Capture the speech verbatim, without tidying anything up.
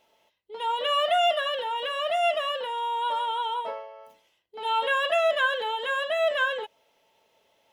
La la la la la la la la la. La la la la la la la la.